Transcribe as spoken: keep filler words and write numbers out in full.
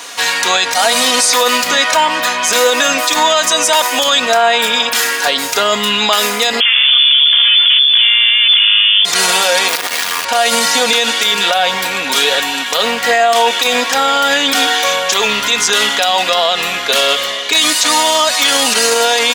Tuổi thanh xuân tươi thắm dừa nương chúa dẫn dắt mỗi ngày, thành tâm mang nhân người. Thanh thiếu niên tin lành nguyện vâng theo kinh thánh, trung tín dương cao ngọn cờ kính Chúa yêu người.